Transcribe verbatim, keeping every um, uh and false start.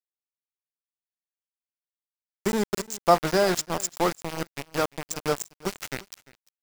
Ты не представляешь, насколько мне приятно тебя слышать.